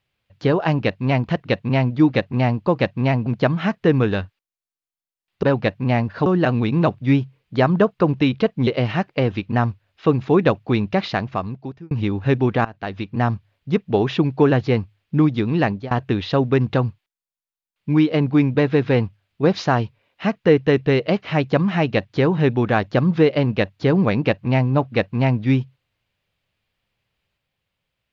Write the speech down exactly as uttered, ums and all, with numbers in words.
Chéo an gạch ngang thách gạch ngang du gạch ngang co gạch ngang chấm html. Beo gạch ngang không. Tôi là Nguyễn Ngọc Duy, Giám đốc công ty trách nhiệm e hát e Việt Nam, phân phối độc quyền các sản phẩm của thương hiệu Hebora tại Việt Nam, giúp bổ sung collagen, nuôi dưỡng làn da từ sâu bên trong. Nguyen Nguyen bê vê vê en, website h t t p s hai chấm hai gạch chéo hebora chấm v n gạch chéo ngoãn gạch ngang ngọc gạch ngang duy.